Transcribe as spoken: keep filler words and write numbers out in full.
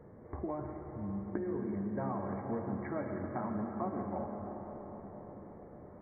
plus billion dollars worth of treasure found in other vaults.